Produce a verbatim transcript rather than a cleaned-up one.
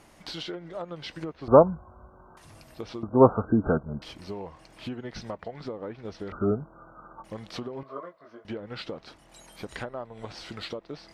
sich irgendeinen anderen Spieler zusammen. Das so, sowas verstehe ich halt nicht. So, hier wenigstens mal Bronze erreichen, das wäre schön. Und zu der unserer Linken sehen wir eine Stadt. Ich habe keine Ahnung, was es für eine Stadt ist.